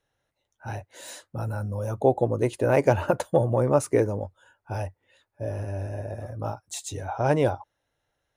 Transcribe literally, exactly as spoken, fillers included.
はい。ま、何の親孝行もできてないかなとも思いますけれども、はい。ええ、ま、父や母には